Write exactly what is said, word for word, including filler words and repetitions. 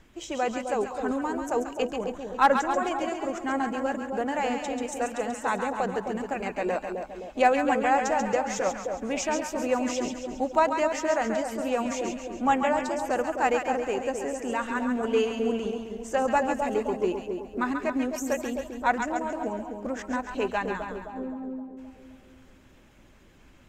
शिवाजी चौक, हनुमान चौक येथून अर्जुनवाड येथील कृष्णा नदीवर गणरायाचे विसर्जन साध्या पद्धतीने करण्यात आलं। यावेळी मंडळाचे अध्यक्ष विशाल सूर्यवंशी, उपाध्यक्ष रणजित सूर्यवंशी, मंडळाचे सर्व कार्यकर्ते तसेच लहान मुले मुली सहभागी झाले होते। महानकर न्यूज साठी अर्जुनवाडहून कृष्णा हेगाना।